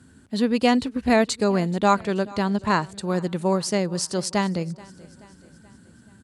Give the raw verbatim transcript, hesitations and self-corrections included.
As we began to prepare to go in, the doctor looked down the path to where the divorcee was still standing.